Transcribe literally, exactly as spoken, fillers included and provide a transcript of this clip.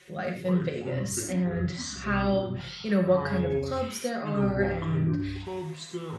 life in Vegas and how, you know, what kind of clubs there are and